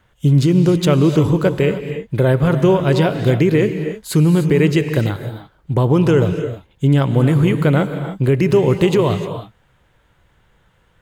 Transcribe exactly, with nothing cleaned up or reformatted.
ᱤᱧᱡᱤᱱ ᱫᱚ ᱪᱟᱹᱞᱩ ᱫᱚᱦᱚ ᱠᱟᱛᱮ ᱰᱨᱟᱭᱵᱷᱟᱨ ᱫᱚ ᱟᱡᱟᱜ ᱜᱟᱹᱰᱤ ᱨᱮ ᱥᱩᱱᱩᱢᱮ ᱯᱮᱨᱮᱡᱮᱫ ᱠᱟᱱᱟ ᱾ ᱵᱟᱵᱚᱱ ᱫᱟᱹᱲᱟ ᱾ ᱤᱧᱟᱹᱜ ᱢᱚᱱᱮ ᱦᱩᱭᱩᱜ ᱠᱟᱱᱟ ᱜᱟᱹᱰᱤ ᱫᱚ ᱚᱴᱮᱡᱚᱜᱼᱟ ᱾